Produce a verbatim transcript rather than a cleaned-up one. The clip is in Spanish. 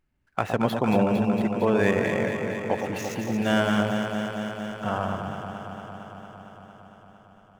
Hacemos como un tipo de oficina, ah,